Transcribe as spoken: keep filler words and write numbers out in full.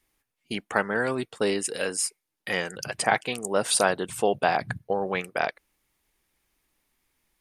He primarily plays as an attacking left-sided full-back or wing-back.